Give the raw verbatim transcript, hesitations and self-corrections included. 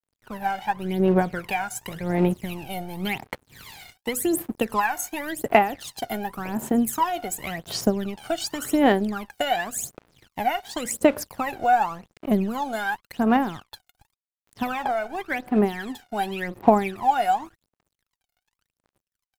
without having any rubber gasket or anything in the neck. This is, the glass here is etched and the glass inside is etched. So when you push this in like this, it actually sticks quite well and will not come out. However, I would recommend when you're pouring oil